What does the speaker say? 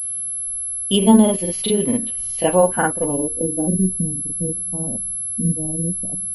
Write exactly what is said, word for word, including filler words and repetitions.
Even as a student, several companies invited him to take part in various